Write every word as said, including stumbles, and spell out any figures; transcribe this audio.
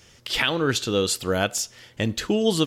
counters to those threats, and tools